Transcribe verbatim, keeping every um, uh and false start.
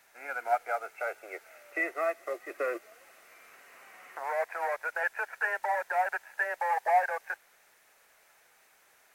Yeah, there might be others chasing you. Cheers, mate. Talk to you soon. Roger, roger. Now, just stand by, David. Stand by, wait. I'll just...